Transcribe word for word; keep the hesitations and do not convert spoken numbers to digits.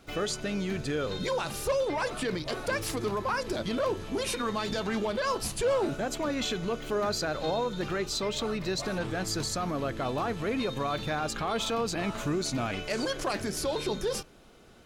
First thing you do. You are so right, Jimmy, and thanks for the reminder. You know, we should remind everyone else, too. That's why you should look for us at all of the great socially distant events this summer, like our live radio broadcast, car shows, and cruise night. And we practice social distance.